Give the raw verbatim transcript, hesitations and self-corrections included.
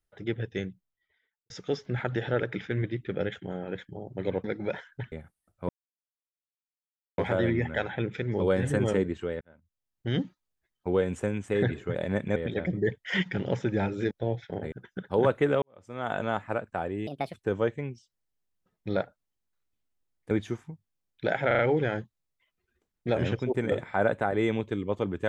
تجيبها تاني. بس قصة إن حد يحرق لك الفيلم دي بتبقى رخمة رخمة، ما أجرب لك بقى. يعني هو هو لو حد بيجي يحكي فعلا، عن حلم فيلم هو قدامي انسان ما. سادي شويه فعلا. هم؟ هو انسان سادي شويه، انا أنا اللي فعلا. كان بي... كان قاصد يعذبها ف... أيوة. هو كده، هو اصلا انا انا حرقت عليه. انت شفت فايكنجز؟ لا ناوي تشوفه؟ لا احرقهولي يعني. لا مش يعني ممكن هشوفه تن- لا. حرقت عليه موت البطل بتاعه.